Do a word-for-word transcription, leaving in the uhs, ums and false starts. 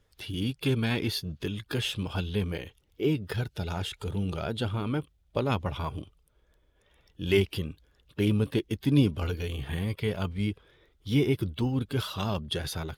تھی کہ میں اس دلکش محلے میں ایک گھر تلاش کروں گا جہاں میں پلا بڑھا ہوں، لیکن قیمتیں اتنی بڑھ گئی ہیں کہ اب یہ ایک دور کے خواب جیسا لگتا ہے۔